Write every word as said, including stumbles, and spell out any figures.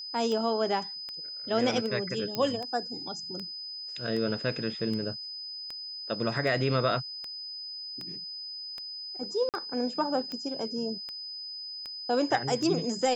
ايوه هو ده، اللي هو ايوه انا نائب فاكر المدير، هو اللي ال... رفضهم اصلا. ايوه انا فاكر الفيلم ده. طب ولو حاجة قديمة بقى؟ قديمة؟ انا مش بحضر كتير قديم. طب انت يعني قديم اديني. ازاي؟